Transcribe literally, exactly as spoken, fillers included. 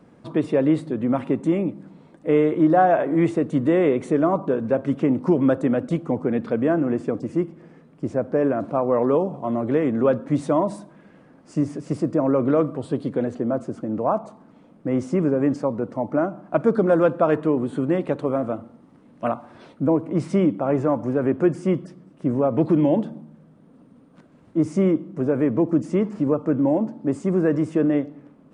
spécialiste du marketing, et il a eu cette idée excellente d'appliquer une courbe mathématique qu'on connaît très bien, nous les scientifiques, qui s'appelle un power law, en anglais, une loi de puissance. Si, si c'était en log-log, pour ceux qui connaissent les maths, ce serait une droite. Mais ici, vous avez une sorte de tremplin, un peu comme la loi de Pareto, vous vous souvenez, quatre-vingts vingt. Voilà. Donc ici, par exemple, vous avez peu de sites qui voient beaucoup de monde. Ici, vous avez beaucoup de sites qui voient peu de monde. Mais si vous additionnez